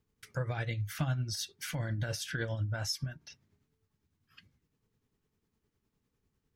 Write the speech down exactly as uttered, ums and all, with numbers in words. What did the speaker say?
providing funds for industrial investment.